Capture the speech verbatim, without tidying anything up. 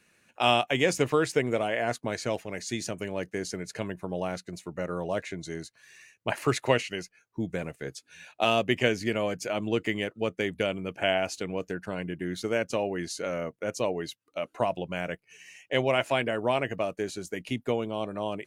Uh, I guess the first thing that I ask myself when I see something like this, and it's coming from Alaskans for Better Elections, is my first question is who benefits? Uh, because, you know, it's I'm looking at what they've done in the past and what they're trying to do. So that's always uh, that's always uh, problematic. And what I find ironic about this is they keep going on and on,